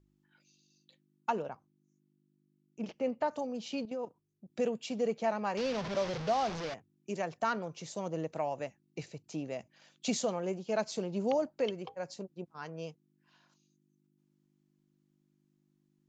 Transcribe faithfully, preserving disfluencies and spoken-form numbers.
Allora, il tentato omicidio per uccidere Chiara Marino per overdose, in realtà non ci sono delle prove effettive. Ci sono le dichiarazioni di Volpe e le dichiarazioni di Magni.